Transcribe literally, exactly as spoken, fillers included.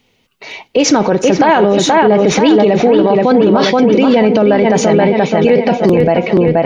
Esmakordselt ajaloos ületas riigile kuuluva fondi maht triljoni dollari tasemel, kirjutab Bloomberg.